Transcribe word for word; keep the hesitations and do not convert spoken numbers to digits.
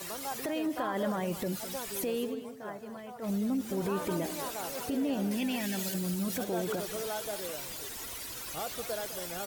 ഇത്രയും കാലമായിട്ടും സേവിൽ കാര്യമായിട്ടൊന്നും കൂടിയിട്ടില്ല. പിന്നെ എങ്ങനെയാണ് നമ്മൾ മുന്നോട്ട് പോവുക?